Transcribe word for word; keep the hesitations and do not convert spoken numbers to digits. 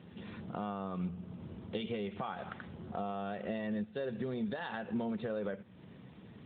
um, A K A five. Uh, and instead of doing that momentarily by